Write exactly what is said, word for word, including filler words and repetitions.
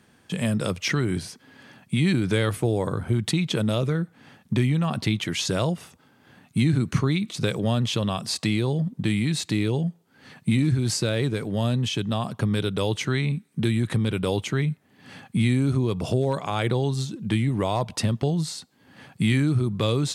and of truth. You, therefore, who teach another, do you not teach yourself? You who preach that one shall not steal, do you steal? You who say that one should not commit adultery, do you commit adultery? You who abhor idols, do you rob temples? You who boast